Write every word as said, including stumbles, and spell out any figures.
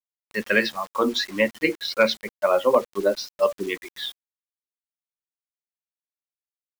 de tres balcons simètrics respecte a les obertures del primer pis.